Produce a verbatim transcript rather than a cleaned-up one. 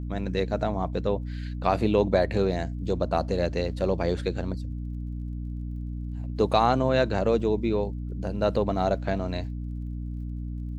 मैंने देखा था वहाँ पे तो काफ़ी लोग बैठे हुए हैं जो बताते रहते हैं चलो भाई उसके घर में चलो। दुकान हो या घर हो जो भी हो, धंधा तो बना रखा है इन्होंने।